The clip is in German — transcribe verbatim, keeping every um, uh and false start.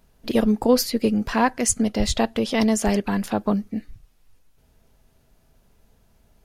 Mit ihrem großzügigen Park ist mit der Stadt durch eine Seilbahn verbunden.